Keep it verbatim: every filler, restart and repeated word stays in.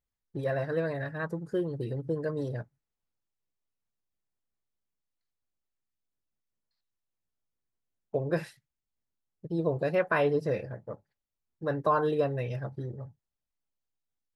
สีอะไรเขาเรียกว่าไงนะห้าทุ่มครึ่งสี่ทุ่มครึ่งก็มีครับผมก็บางทีผมก็แค่ไปเฉยๆครับแบบเหมือนตอนเรียนอะไรอย่างเงี้ยครับพี่